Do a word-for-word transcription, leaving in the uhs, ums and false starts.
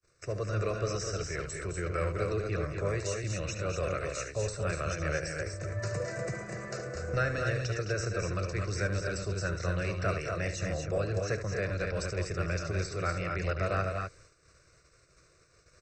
Slobodna Evropa za Srbiju, Studio u Beogradu, Ivan Kojić i Miloš Teodorović. Ovo su najvažnije vesti. Najmanje četrdeset mrtvih u zemljotresu u centralnoj Italiji. Nećemo u Boljevce kontejnere postaviti na mesto gde su ranije bile barake.